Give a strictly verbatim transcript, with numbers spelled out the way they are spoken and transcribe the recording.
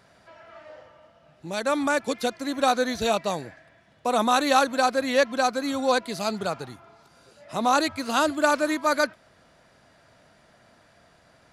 Madam, मैं खुद क्षत्रिय बिरादरी से आता हूँ, पर हमारी आज बिरादरी एक बिरादरी है, वो है किसान बिरादरी। हमारी किसान बिरादरी पर अगर